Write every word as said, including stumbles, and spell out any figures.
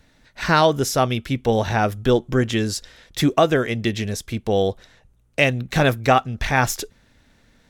how the Sami people have built bridges to other indigenous people and kind of gotten past